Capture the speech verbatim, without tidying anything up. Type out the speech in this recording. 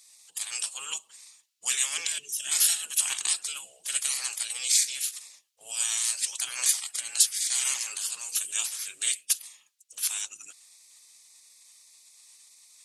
الكلام ده كله. واليومين في الآخر بتوع الأكل وكده كده احنا مكلمين الشيف، وهنشوف طبعا مش هنأكل الناس في الشارع، هندخلهم في الضيافة في البيت. ف